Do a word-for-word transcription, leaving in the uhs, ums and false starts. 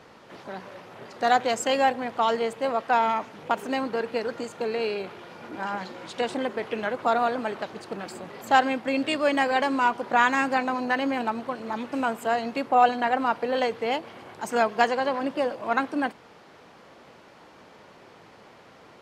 ఇక్కడ తర్వాత ఎస్ఐ గారికి మేము కాల్ చేస్తే ఒక పర్సన్ ఏమో దొరికారు, తీసుకెళ్ళి స్టేషన్లో పెట్టున్నాడు. కరోనా వల్ల మళ్ళీ తప్పించుకున్నారు సార్. సార్ మేము ఇప్పుడు ఇంటికి పోయినా కూడా మాకు ప్రాణగండం ఉందని మేము నమ్ముకు నమ్ముకున్నాం సార్. ఇంటికి పోవాలన్నా కూడా మా పిల్లలు అయితే అసలు గజ గజ వణికి వణుకుతున్నారు.